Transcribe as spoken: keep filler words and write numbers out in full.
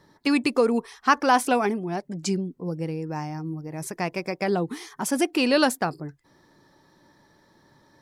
activity करू, हा class लावू आणि मुळात जिम वगैरे व्यायाम वगैरे असं काय काय काय काय लावू असं जे केलेलं असतं आपण